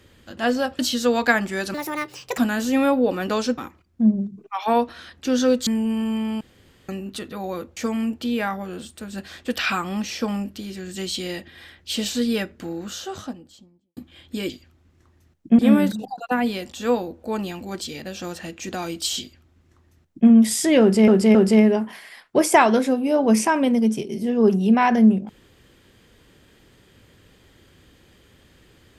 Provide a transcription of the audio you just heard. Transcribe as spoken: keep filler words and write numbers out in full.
但是其实我感觉怎么说呢，这可能是因为我们都是吧，嗯，然后就是嗯嗯，就我兄弟啊，或者是就是就堂兄弟，就是这些，其实也不是很亲近，也因为从嗯小到大也只有过年过节的时候才聚到一起。嗯，是有这有这有这个。我小的时候，因为我上面那个姐姐就是我姨妈的女儿。